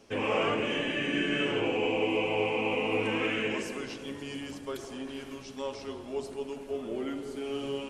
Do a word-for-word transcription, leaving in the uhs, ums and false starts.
О свышнем мире и спасении душ наших Господу помолимся.